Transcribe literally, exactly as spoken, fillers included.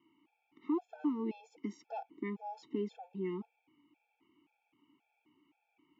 How far away is Scott Raffles Place from here?